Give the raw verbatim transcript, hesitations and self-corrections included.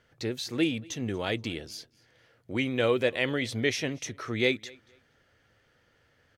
lead to new ideas. We know that Emory's mission to create